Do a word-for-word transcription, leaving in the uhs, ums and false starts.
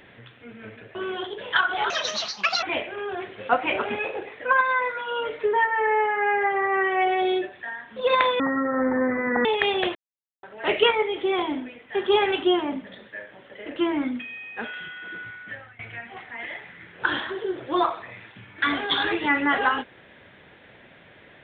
Okay, okay. Mommy slide! Yay! Again, again, again, again, again. Okay. Uh, well, I'm sorry I'm not long.